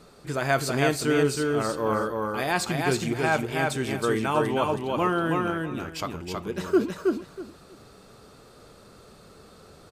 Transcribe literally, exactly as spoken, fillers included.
Because I have some I have answers, some answers or, or, or I ask you because, ask you, because you have answers, you're very knowledgeable, knowledgeable learn, learn, learn, you know, chuckle a little bit.